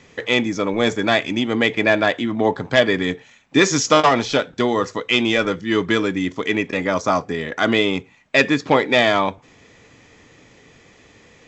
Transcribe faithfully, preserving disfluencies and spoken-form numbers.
indies on a Wednesday night and even making that night even more competitive, this is starting to shut doors for any other viewability for anything else out there. I mean, at this point now,